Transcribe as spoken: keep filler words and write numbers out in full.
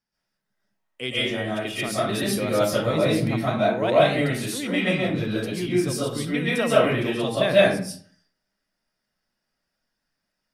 Adrian and I should sign this to go our separate ways. We come back right here into streaming and deliver to you the silver screen news of our digital top tens.